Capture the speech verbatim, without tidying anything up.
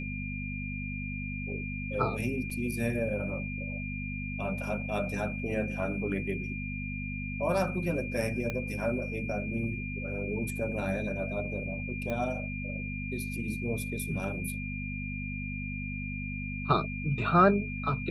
हाँ। वही चीज है। आध्यात्म आध्यात्म या ध्यान को लेके भी। और आपको क्या लगता है कि अगर ध्यान एक आदमी अ, रोज कर रहा है, लगातार कर रहा है, तो क्या अ, इस चीज में उसके सुधार हो सकते हाँ, ध्यान आपके